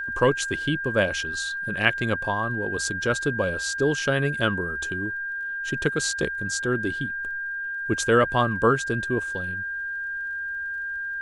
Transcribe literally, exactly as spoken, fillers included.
approached the heap of ashes, and acting upon what was suggested by a still-shining ember or two, she took a stick and stirred the heap, which thereupon burst into a flame.